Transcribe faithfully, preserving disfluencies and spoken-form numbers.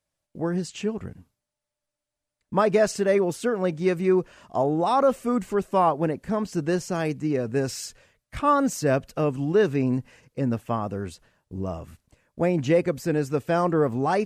were his children. My guest today will certainly give you a lot of food for thought when it comes to this idea, this concept of living in the Father's love. Wayne Jacobson is the founder of Life